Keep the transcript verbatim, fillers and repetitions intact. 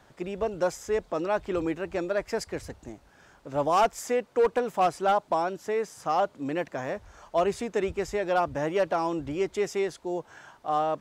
करीबन दस से पंद्रह किलोमीटर के अंदर एक्सेस कर सकते हैं। रवात से टोटल फासला पाँच से सात मिनट का है। और इसी तरीके से अगर आप बहरिया टाउन डी एच ए से इसको